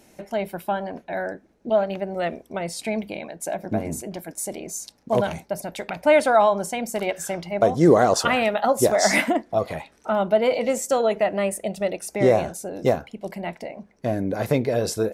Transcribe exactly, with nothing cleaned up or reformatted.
I play for fun, and, or well, and even the, my streamed game, it's everybody's mm-hmm. in different cities. Well, okay. no, that's not true. My players are all in the same city at the same table. But you are elsewhere. I am elsewhere. Yes. Okay. um, but it, it is still like that nice intimate experience yeah. of yeah. people connecting. And I think as the